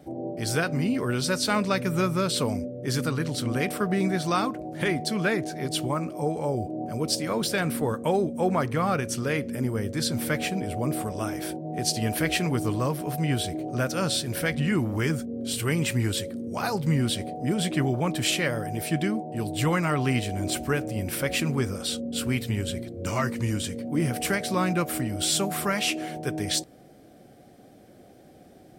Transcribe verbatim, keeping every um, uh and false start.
Is that me, or does that sound like a The The song? Is it a little too late for being this loud? Hey, too late, it's one hundred. And what's the O stand for? Oh, oh my god, it's late. Anyway, this infection is one for life. It's the infection with the love of music. Let us infect you with strange music, wild music, music you will want to share, and if you do, you'll join our legion and spread the infection with us. Sweet music, dark music. We have tracks lined up for you so fresh that they st-